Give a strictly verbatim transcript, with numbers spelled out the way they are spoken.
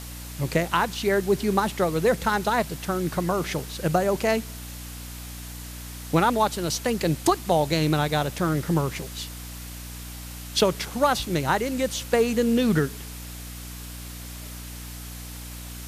Okay? I've shared with you my struggle. There are times I have to turn commercials. Everybody okay? When I'm watching a stinking football game and I got to turn commercials. So trust me, I didn't get spayed and neutered.